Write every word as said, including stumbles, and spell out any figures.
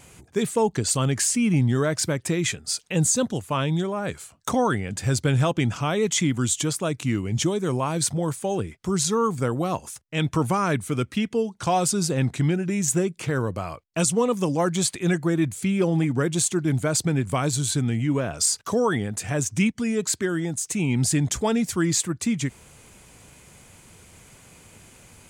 They focus on exceeding your expectations and simplifying your life. Corient has been helping high achievers just like you enjoy their lives more fully, preserve their wealth, and provide for the people, causes, and communities they care about. As one of the largest integrated fee-only registered investment advisors in the U S, Corient has deeply experienced teams in twenty-three strategic